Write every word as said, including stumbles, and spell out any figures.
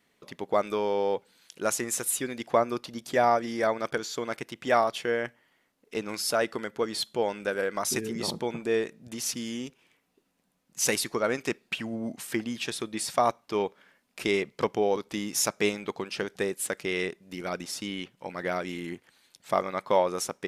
tipo quando la sensazione di quando ti dichiari a una persona che ti piace e non sai come può rispondere, ma se Sì, ti esatto. risponde di sì, sei sicuramente più felice e soddisfatto che proporti sapendo con certezza che dirà di sì, o magari fare una cosa sapendo